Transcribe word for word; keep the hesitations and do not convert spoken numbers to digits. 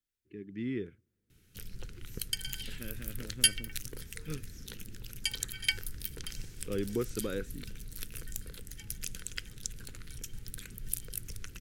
يا كبير. طيب بص بقى يا سيدي،